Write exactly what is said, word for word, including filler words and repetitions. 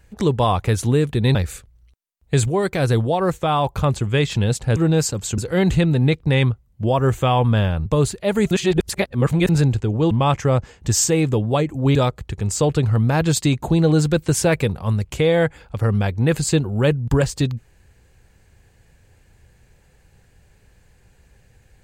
Lubbock has lived in life. His work as a waterfowl conservationist has earned him the nickname Waterfowl Man. Boasts everything from into the Wilmatra to save the white-winged duck to consulting Her Majesty Queen Elizabeth the Second on the care of her magnificent red-breasted